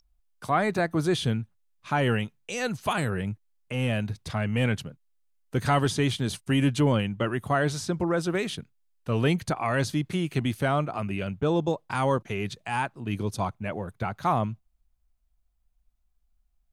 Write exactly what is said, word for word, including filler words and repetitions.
client acquisition, hiring and firing, and time management. The conversation is free to join, but requires a simple reservation. The link to R S V P can be found on the Unbillable Hour page at legal talk network dot com.